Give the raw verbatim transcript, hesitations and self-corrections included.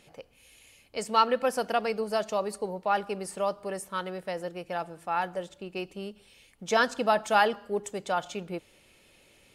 थे। इस मामले पर सत्रह मई दो हज़ार चौबीस को भोपाल के मिसरौद पुलिस थाने में फैजल के खिलाफ एफ आई आर दर्ज की गई थी। जांच के बाद ट्रायल कोर्ट में चार्जशीट भी